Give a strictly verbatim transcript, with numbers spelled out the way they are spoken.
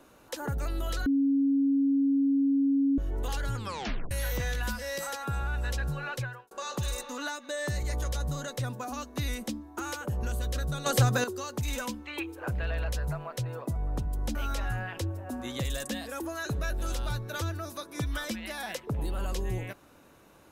cargando la para no. Ah, de este culo quiero un poquito. Tú la ves, ya choca duro, tiempo es hockey. Ah, los secretos lo sabe el coqui. La tele y la Z estamos activos. D J L D. Quiero poner tus patronos, fucking make it. Dímelo, Gu.